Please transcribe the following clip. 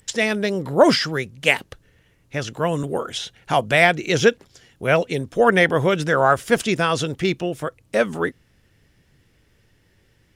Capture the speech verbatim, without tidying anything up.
standing grocery gap has grown worse. How bad is it? Well, in poor neighborhoods, there are fifty thousand people for every